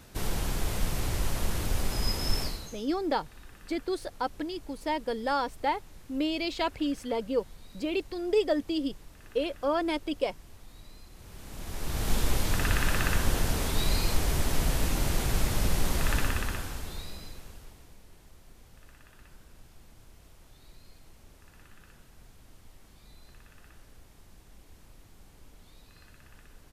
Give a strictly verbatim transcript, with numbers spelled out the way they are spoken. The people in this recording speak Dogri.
नेईं होंदा जे तुस अपनी कुसै गल्ला आस्तै मेरे शा फीस लैगेओ जेह्ड़ी तुं'दी गलती ही। एह् अनैतिक ऐ।